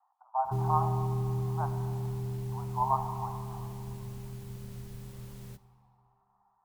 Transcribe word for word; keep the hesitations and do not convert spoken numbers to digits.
and by the time he was ready, he was well on his way.